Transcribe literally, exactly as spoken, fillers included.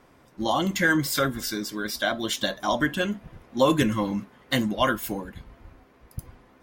Long-term services were established at Alberton, Loganholme and Waterford.